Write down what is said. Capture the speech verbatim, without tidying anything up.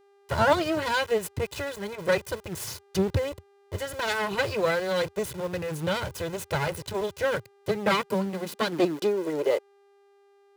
all you have is pictures and then you write something stupid, it doesn't matter how hot you are, they're like, this woman is nuts, or this guy's a total jerk. They're not going to respond. They do read it.